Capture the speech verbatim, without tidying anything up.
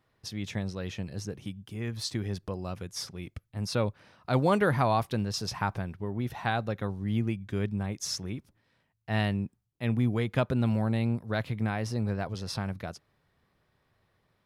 E S V translation is that he gives to his beloved sleep. And so I wonder how often this has happened where we've had like a really good night's sleep and and we wake up in the morning recognizing that that was a sign of God's